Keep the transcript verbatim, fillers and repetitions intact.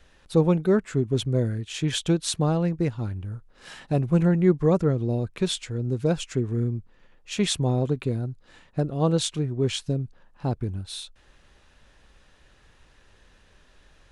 So when Gertrude was married, she stood smiling behind her, and when her new brother-in-law kissed her in the vestry-room, she smiled again, and honestly wished them happiness.